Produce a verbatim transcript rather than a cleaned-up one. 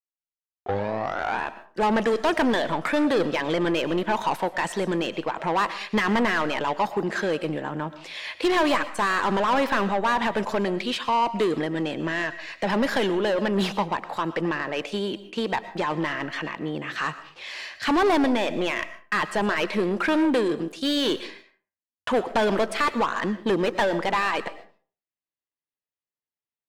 เรามาดูต้นกำเนิดของเครื่องดื่มอย่างเลมอนเนดวันนี้เราขอโฟกัสเลมอนเนดดีกว่าเพราะว่าน้ำมะนาวเนี่ยเราก็คุ้นเคยกันอยู่แล้วเนาะที่แพลอยากจะเอามาเล่าให้ฟังเพราะว่าแพลเป็นคนหนึ่งที่ชอบดื่มเลมอนเนดมากแต่แพลไม่เคยรู้เลยว่ามันมีประวัติความเป็นมาอะไรที่ที่แบบยาวนานขนาดนี้นะคะคำว่าเลมอนเนดเนี่ยอาจจะหมายถึงเครื่องดื่มที่ถูกเติมรสชาติหวานหรือไม่เติมก็ได้